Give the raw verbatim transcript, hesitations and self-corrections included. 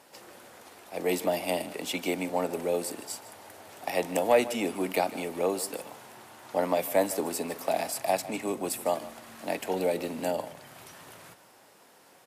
I raised my hand and she gave me one of the roses. I had no idea who had got me a rose though. One of my friends that was in the class asked me who it was from, and I told her I didn't know.